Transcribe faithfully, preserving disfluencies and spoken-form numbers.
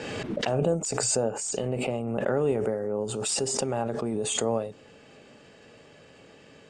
Evidence exists indicating that earlier burials were systematically destroyed.